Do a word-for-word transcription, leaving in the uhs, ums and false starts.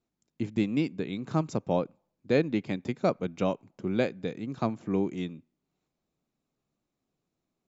If they need the income support, then they can take up a job to let that income flow in.